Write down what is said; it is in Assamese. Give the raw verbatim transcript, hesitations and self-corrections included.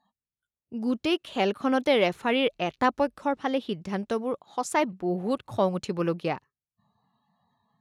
গোটেই খেলখনতে ৰেফাৰীৰ এটা পক্ষৰ ফালে সিদ্ধান্তবোৰ সঁচাই বহুত খং উঠিবলগীয়া।